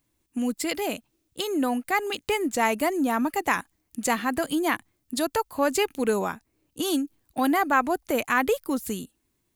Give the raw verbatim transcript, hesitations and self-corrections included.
ᱢᱩᱪᱟᱹᱫ ᱨᱮ ᱤᱧ ᱱᱚᱝᱠᱟᱱ ᱢᱤᱫᱴᱟᱝ ᱡᱟᱭᱜᱟᱧ ᱧᱟᱢ ᱟᱠᱟᱫᱟ ᱡᱟᱦᱟᱸ ᱫᱚ ᱤᱧᱟᱹᱜ ᱡᱚᱛᱚ ᱠᱷᱚᱡ ᱮ ᱯᱩᱨᱟᱹᱣᱟ ᱾ ᱤᱧ ᱚᱱᱟ ᱵᱟᱵᱚᱫᱛᱮ ᱟᱹᱰᱤ ᱠᱩᱥᱤ ᱾